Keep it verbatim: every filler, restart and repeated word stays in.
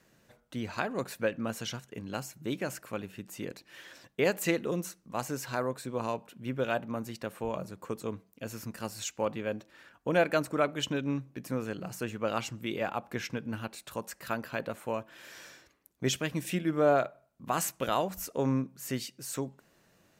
die Hyrox-Weltmeisterschaft in Las Vegas qualifiziert. Er erzählt uns, was ist Hyrox überhaupt, wie bereitet man sich davor, also kurzum, es ist ein krasses Sportevent und er hat ganz gut abgeschnitten, beziehungsweise lasst euch überraschen, wie er abgeschnitten hat, trotz Krankheit davor. Wir sprechen viel über, was braucht es, um sich so